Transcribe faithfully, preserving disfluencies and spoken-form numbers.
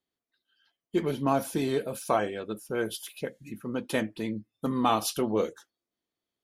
It was my fear of failure that first kept me from attempting the masterwork.